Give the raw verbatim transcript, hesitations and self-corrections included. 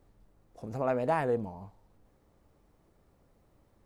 ผมทำอะไรไม่ได้เลยหมอ